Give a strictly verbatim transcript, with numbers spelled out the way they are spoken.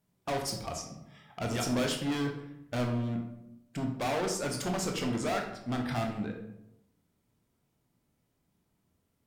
aufzupassen. Also ja. zum Beispiel, ähm, du baust, also Thomas hat schon gesagt, man kann